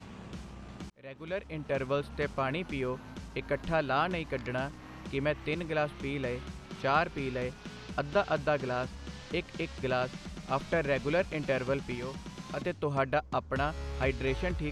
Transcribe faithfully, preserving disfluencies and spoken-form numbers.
regular ਇੰਟਰਵਲਸ 'ਤੇ ਪਾਣੀ ਪੀਓ, ਇਕੱਠਾ ਲਾਹ ਨਹੀਂ ਕੱਢਣਾ ਕਿ ਮੈਂ ਤਿੰਨ ਗਲਾਸ ਪੀ ਲਏ, ਚਾਰ ਪੀ ਲਏ, ਅੱਧਾ ਅੱਧਾ ਗਲਾਸ, ਇੱਕ ਇੱਕ ਗਲਾਸ ਆਫਟਰ ਰੈਗੂਲਰ ਇੰਟਰਵਲ ਪੀਓ ਅਤੇ ਤੁਹਾਡਾ ਆਪਣਾ ਹਾਈਡ੍ਰੇਸ਼ਨ ਠੀਕ